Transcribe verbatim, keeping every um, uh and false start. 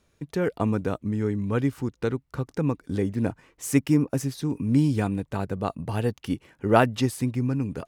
kilometre ꯑꯃꯗ ꯃꯤꯑꯣꯏ ꯃꯔꯤꯐꯨ ꯇꯔꯨꯛ ꯈꯛꯇꯃꯛ ꯂꯩꯗꯨꯅ ꯁꯤꯛꯀꯤꯝ ꯑꯁꯤꯁꯨ ꯃꯤ ꯌꯥꯝꯅ ꯇꯥꯗꯕ ꯚꯥꯔꯠꯀꯤ ꯔꯥꯖ꯭ꯌꯁꯤꯡꯒꯤ ꯃꯅꯨꯡꯗ